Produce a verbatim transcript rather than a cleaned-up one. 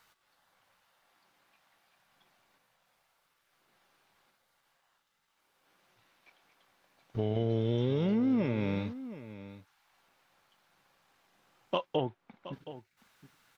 오. 어, 어, 어, 어.